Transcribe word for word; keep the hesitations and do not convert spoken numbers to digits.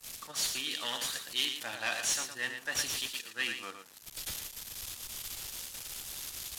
construit entre et par la Southern Pacific Railroad.